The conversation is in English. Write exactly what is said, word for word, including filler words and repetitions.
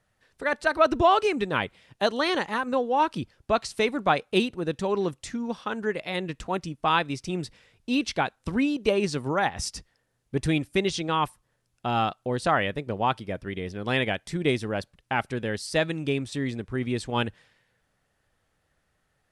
Forgot to talk about the ball game tonight. Atlanta at Milwaukee. Bucks favored by eight with a total of two hundred twenty-five. These teams each got three days of rest between finishing off, uh, or sorry, I think Milwaukee got three days, and Atlanta got two days of rest after their seven-game series in the previous one.